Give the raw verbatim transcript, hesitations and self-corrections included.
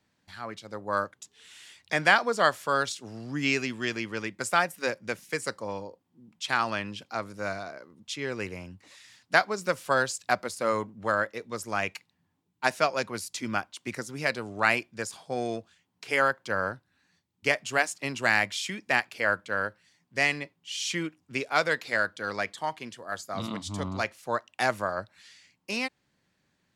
how each other worked. And that was our first really, really, really, besides the the physical challenge of the cheerleading, that was the first episode where it was like, I felt like it was too much because we had to write this whole character, get dressed in drag, shoot that character, then shoot the other character, like talking to ourselves, mm-hmm. which took like forever. And